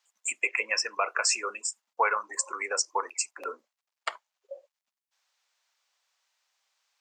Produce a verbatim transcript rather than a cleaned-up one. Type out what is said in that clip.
y pequeñas embarcaciones fueron destruidas por el ciclón.